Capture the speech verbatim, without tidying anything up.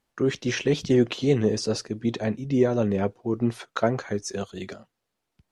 Durch die schlechte Hygiene ist das Gebiet ein idealer Nährboden für Krankheitserreger.